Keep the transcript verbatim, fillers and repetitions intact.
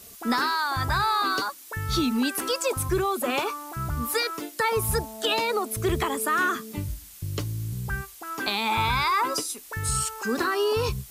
なあなあ、秘密基地作ろうぜ。絶対すっげえの作るからさ。えー、し宿題